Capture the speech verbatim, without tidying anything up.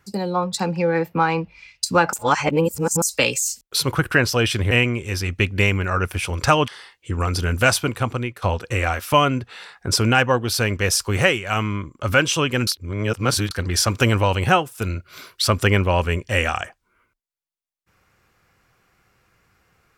He's been a long-time hero of mine to work with heading into space. Some quick translation here. Meng is a big name in artificial intelligence. He runs an investment company called A I Fund. And so Nyborg was saying basically, hey, I'm eventually going to, the message is going to be something involving health and something involving A I.